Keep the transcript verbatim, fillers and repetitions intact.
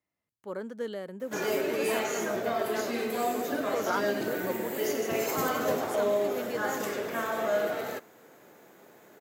பிறந்ததுல இருந்து